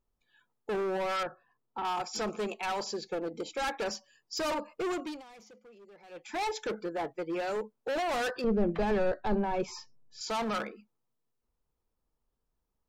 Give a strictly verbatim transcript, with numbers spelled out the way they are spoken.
or uh, something else is going to distract us. So it would be nice if we either had a transcript of that video, or even better, a nice summary.